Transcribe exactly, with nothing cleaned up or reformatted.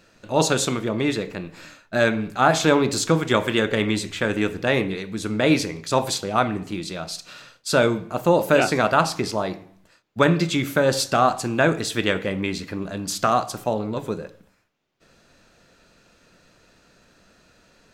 also some of your music. And um, I actually only discovered your video game music show the other day, and it was amazing, because obviously I'm an enthusiast. So I thought first yeah. thing I'd ask is, like, when did you first start to notice video game music and, and start to fall in love with it?